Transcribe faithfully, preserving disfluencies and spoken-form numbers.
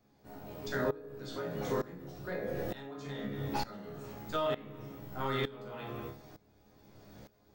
Turn a little bit this way. It's working. Great. And what's your name? Tony. Tony. How are you doing, Tony?